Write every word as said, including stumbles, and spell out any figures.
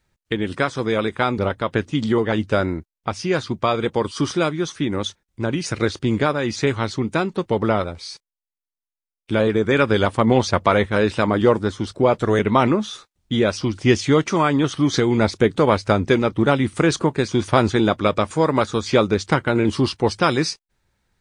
En el caso de Alejandra Capetillo Gaitán, así a su padre por sus labios finos, nariz respingada y cejas un tanto pobladas. La heredera de la famosa pareja es la mayor de sus cuatro hermanos, y a sus dieciocho años luce un aspecto bastante natural y fresco que sus fans en la plataforma social destacan en sus postales.